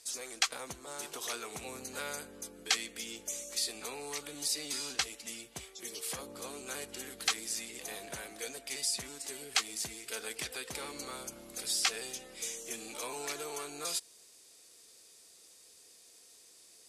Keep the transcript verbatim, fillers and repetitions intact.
Naging tama, dito ka lang muna, baby. Cause you know I've been missing you lately. We gon' fuck all night till you're crazy, and I'm gonna kiss you till you're hazy. Gotta get that kama, kasi you know I don't want no